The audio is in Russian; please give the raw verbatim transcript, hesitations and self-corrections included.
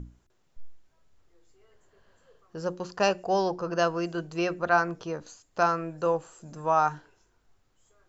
запускай колу когда выйдут две пранки в standoff два